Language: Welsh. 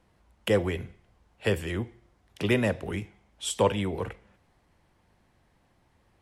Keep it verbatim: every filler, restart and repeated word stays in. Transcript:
Gewyn, heddiw, Glyn Ebwy, Storiwr.